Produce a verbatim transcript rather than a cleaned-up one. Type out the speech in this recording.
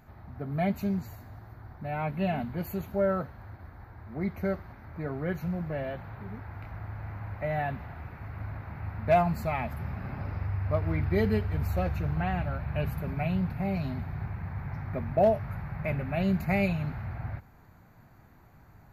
dimensions. Now again, this is where we took the original bed mm-hmm. and downsized it. But we did it in such a manner as to maintain the bulk and to maintain